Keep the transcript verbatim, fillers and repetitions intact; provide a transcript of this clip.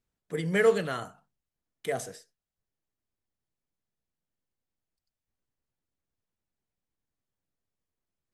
Primero que nada, ¿qué haces?